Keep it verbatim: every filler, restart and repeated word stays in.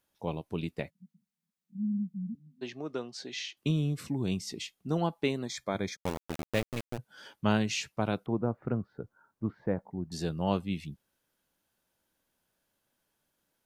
Escola Politécnica. Das mudanças e influências, não apenas para a Escola Politécnica, mas para toda a França do século dezenove e vinte.